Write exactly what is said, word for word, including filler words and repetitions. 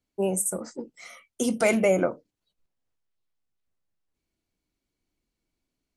eso, y perderlo.